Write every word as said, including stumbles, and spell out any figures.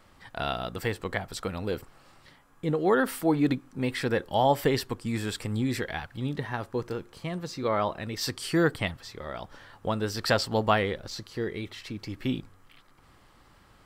uh, the Facebook app is going to live. In order for you to make sure that all Facebook users can use your app, you need to have both a Canvas U R L and a secure Canvas U R L, one that's accessible by a secure H T T P.